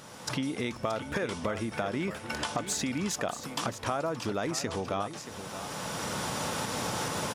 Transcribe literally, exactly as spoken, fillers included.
की एक बार फिर बढ़ी तारीख। अब सीरीज का अठारह जुलाई से होगा